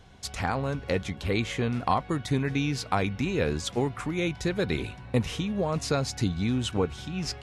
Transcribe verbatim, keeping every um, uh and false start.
talent, education, opportunities, ideas, or creativity. And He wants us to use what He's